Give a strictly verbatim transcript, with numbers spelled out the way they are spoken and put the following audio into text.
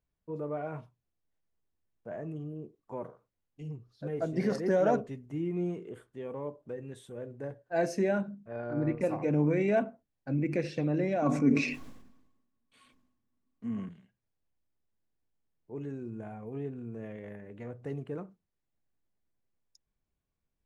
ده بقى في انهي قارة؟ ماشي، اديك يا ريت لو اختيارات. تديني اختيارات لان السؤال ده اسيا، آه امريكا صعب. الجنوبيه، امريكا الشماليه، افريقيا. مم. قول ال قول الاجابات تاني كده.